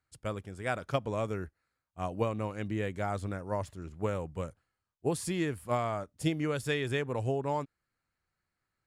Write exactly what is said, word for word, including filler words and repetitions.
Pelicans. They got a couple other uh, well-known N B A guys on that roster as well. But we'll see if uh, Team U S A is able to hold on.